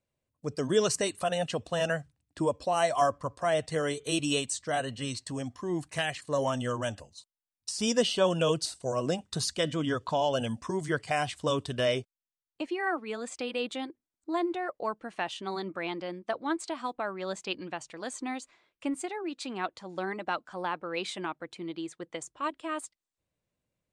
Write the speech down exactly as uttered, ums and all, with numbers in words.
with the Real Estate Financial Planner to apply our proprietary eighty-eight strategies to improve cash flow on your rentals. See the show notes for a link to schedule your call and improve your cash flow today. If you're a real estate agent, lender, or professional in Brandon that wants to help our real estate investor listeners, consider reaching out to learn about collaboration opportunities with this podcast